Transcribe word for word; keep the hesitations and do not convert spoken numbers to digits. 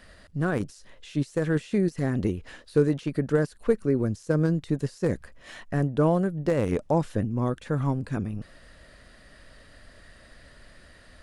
Nights, she set her shoes handy so that she could dress quickly when summoned to the sick, and dawn of day often marked her homecoming.